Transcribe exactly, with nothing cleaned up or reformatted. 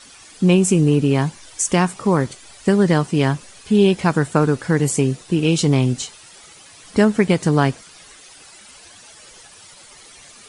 Maisy Media, Staff Court, Philadelphia, P A. Cover photo courtesy, The Asian Age. Don't forget to like,